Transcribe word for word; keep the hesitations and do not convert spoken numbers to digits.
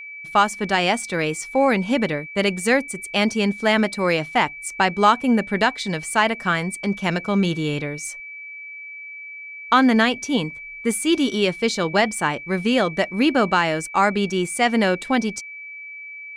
phosphodiesterase four inhibitor that exerts its anti-inflammatory effects by blocking the production of cytokines and chemical mediators. On the nineteenth, the C D E official website revealed that Rebobio's R B D seven oh two two